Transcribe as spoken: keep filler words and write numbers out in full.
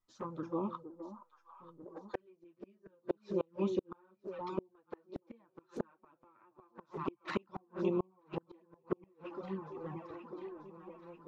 sans devoir. Personnellement, c'est pas trop ma tasse de thé, à part ça, à part, à part, à part, à part des très grands monuments mondialement connus.